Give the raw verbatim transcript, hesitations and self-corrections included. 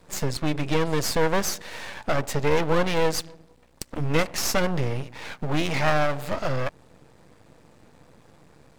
As we begin this service uh, today, one is next Sunday we have uh,